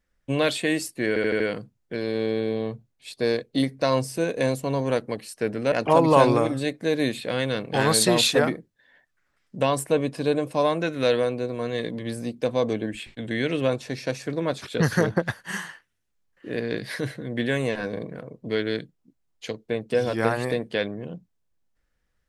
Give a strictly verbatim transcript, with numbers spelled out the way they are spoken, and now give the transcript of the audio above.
Bunlar şey istiyor. Ee, işte ilk dansı en sona bırakmak istediler. Yani tabii Allah kendi Allah. bilecekleri iş. Aynen. O Yani nasıl iş dansla ya? bir dansla bitirelim falan dediler. Ben dedim hani biz de ilk defa böyle bir şey duyuyoruz. Ben şa- şaşırdım açıkçası. Ee, biliyorsun yani, böyle çok denk gel, hatta hiç Yani denk gelmiyor.